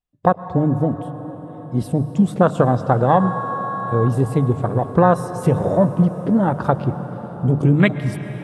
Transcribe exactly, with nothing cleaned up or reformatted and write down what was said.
pas de point de vente. Ils sont tous là sur Instagram, euh, ils essayent de faire leur place, c'est rempli plein à craquer. Donc le mec qui se